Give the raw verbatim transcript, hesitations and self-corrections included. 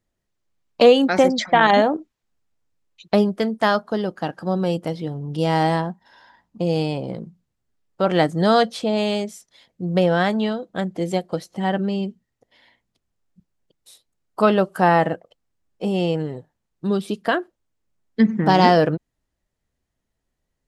He ¿Has hecho algo? intentado, he intentado colocar como meditación guiada eh, por las noches, me baño antes de acostarme, colocar em, música para Ujú. dormir